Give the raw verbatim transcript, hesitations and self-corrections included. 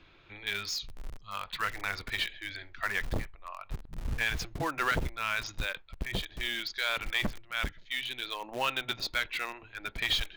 is uh, to recognize a patient who's in cardiac tamponade. And it's important to recognize that a patient who's got an asymptomatic effusion is on one end of the spectrum, and the patient